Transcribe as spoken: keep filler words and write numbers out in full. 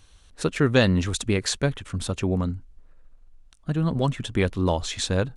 Such revenge was to be expected from such a woman. "I do not want you to be at a loss," she said.